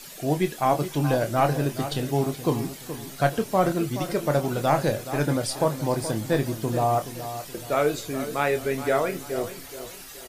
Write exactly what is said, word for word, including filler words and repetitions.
Covid ஆபத்துள்ள நாடுகளுக்கு செல்வோருக்கும் கட்டுப்பாடுகள் விதிக்கப்படவுள்ளதாக பிரதமர் ஸ்காட் மாரிசன் தெரிவித்துள்ளார்.